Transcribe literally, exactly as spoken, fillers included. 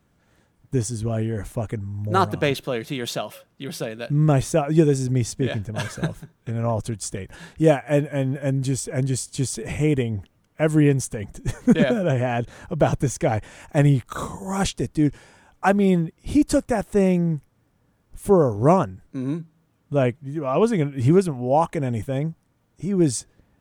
This is why you're a fucking moron. Not the bass player, to yourself. You were saying that. Myself. Yeah, this is me speaking yeah. to myself in an altered state. Yeah, and, and, and just and just just hating every instinct yeah. that I had about this guy. And he crushed it, dude. I mean, he took that thing for a run. Mm-hmm. Like I wasn't gonna, he wasn't walking anything. He was